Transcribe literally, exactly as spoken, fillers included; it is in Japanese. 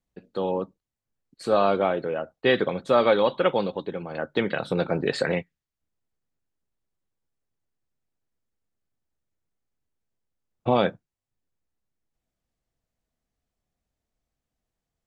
えっと、ツアーガイドやってとか、まあ、ツアーガイド終わったら今度ホテルマンやってみたいな、そんな感じでしたね。はい。